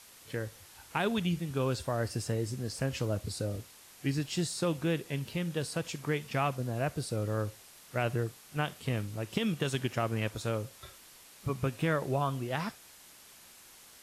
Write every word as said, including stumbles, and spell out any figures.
I would even go as far as to say it's an essential episode because it's just so good, and Kim does such a great job in that episode, or rather, not Kim. Like Kim does a good job in the episode, but but Garrett Wang, the act,